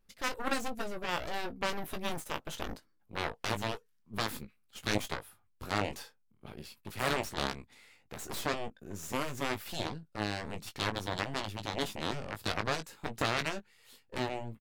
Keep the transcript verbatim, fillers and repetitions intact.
Oder sind wir sogar äh, bei einem Vergehenstatbestand? Wow, also Waffen, Sprengstoff, Brand, Gefährdungslagen, das ist schon sehr, sehr viel. Äh, und ich glaube, so langweilig wird ja nicht, ne? Auf der Arbeit und Tage. Ähm,